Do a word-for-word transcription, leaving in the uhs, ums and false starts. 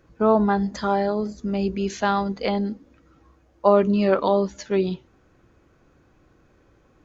Roman tiles may be found in or near all three.